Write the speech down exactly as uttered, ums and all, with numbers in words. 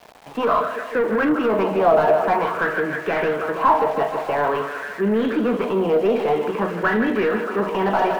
deal. So it wouldn't be a big deal about a pregnant person getting pertussis necessarily. We need to give the immunization because when we do, those antibodies